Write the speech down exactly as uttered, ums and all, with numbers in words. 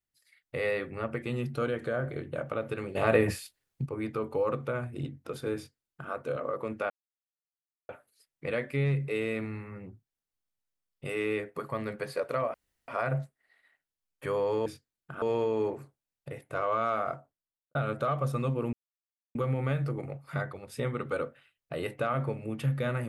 Eh, una pequeña historia acá que ya para terminar es un poquito corta y entonces, ajá, te la voy a contar. Mira que, em, eh, pues cuando empecé a trabajar, yo, yo estaba, claro, estaba pasando por un buen momento, como, ja, como siempre, pero ahí estaba con muchas ganas